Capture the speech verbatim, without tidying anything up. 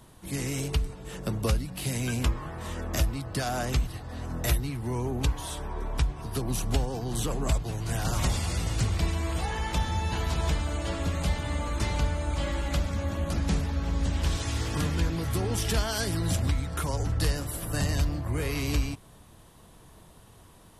But he came and he died and he rose. Those walls are rubble now. Remember those giants we called death and grave.